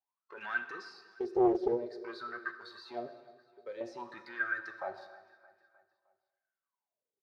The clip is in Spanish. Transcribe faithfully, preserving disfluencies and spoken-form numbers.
Como antes, esta oración expresa una proposición que parece intuitivamente falsa.